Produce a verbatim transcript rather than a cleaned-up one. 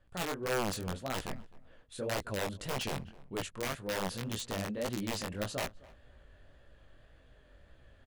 Private Rawlinson was laughing, so I called attention, which brought Rawlinson to stand at ease and dress up.